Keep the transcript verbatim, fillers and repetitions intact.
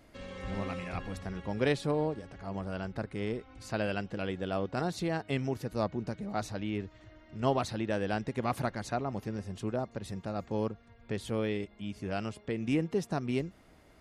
Tenemos la mirada puesta en el Congreso, ya te acabamos de adelantar que sale adelante la ley de la eutanasia. En Murcia todo apunta que va a salir, no va a salir adelante, que va a fracasar la moción de censura presentada por P S O E y Ciudadanos, pendientes también